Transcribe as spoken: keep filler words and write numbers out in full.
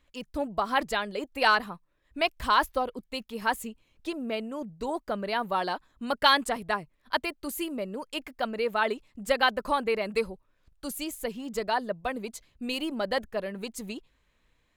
ਇੱਥੋਂ ਬਾਹਰ ਜਾਣ ਲਈ ਤਿਆਰ ਹਾਂ। ਮੈਂ ਖ਼ਾਸ ਤੌਰ ਉੱਤੇ ਕਿਹਾ ਸੀ ਕੀ ਮੈਨੂੰ ਦੋ ਕਮਰਿਆਂ ਵਾਲਾ ਮਕਾਨ ਚਾਹੀਦਾ ਹੈ, ਅਤੇ ਤੁਸੀਂ ਮੈਨੂੰ ਇੱਕ ਕਮਰੇ ਵਾਲੀ ਜਗ੍ਹਾ ਦਿਖਾਉਂਦੇ ਰਹਿੰਦੇ ਹੋ। ਤੁਸੀਂ ਸਹੀ ਜਗ੍ਹਾ ਲੱਭਣ ਵਿੱਚ ਮੇਰੀ ਮਦਦ ਕਰਨ ਵਿੱਚ ਵੀ